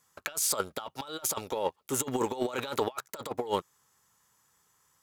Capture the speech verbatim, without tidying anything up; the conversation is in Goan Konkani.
म्हाका संताप मारला सामको तुजो भुरगो वर्गांत वागता तो पळोवन.